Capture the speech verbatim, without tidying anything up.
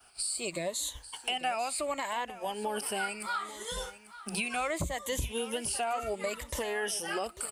See you guys. And I also want to add one more thing. You notice that this movement style will make players look